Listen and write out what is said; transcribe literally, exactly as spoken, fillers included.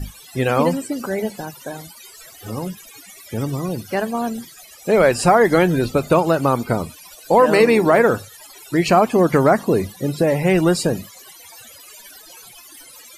You know? He doesn't seem great at that, though. Well, get him on. Get him on. Anyway, sorry you're going through this, but don't let Mom come. Or no. maybe write her. Reach out to her directly and say, hey, listen.